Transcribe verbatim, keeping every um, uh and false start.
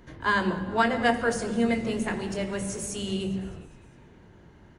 Um, one of the first in human things that we did was to see